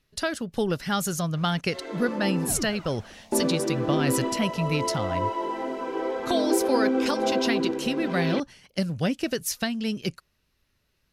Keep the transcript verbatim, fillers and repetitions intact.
The total pool of houses on the market remains stable, suggesting buyers are taking their time. Calls for a culture change at KiwiRail in wake of its failing